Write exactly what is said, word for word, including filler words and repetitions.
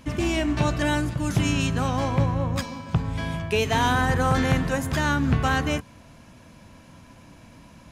El tiempo transcurrido quedaron en tu estampa de